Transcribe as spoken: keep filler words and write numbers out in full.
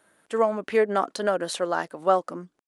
Jerome appeared not to notice her lack of welcome.